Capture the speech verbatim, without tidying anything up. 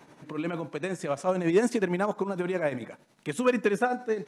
un problema de competencia basado en evidencia y terminamos con una teoría académica, que es súper interesante.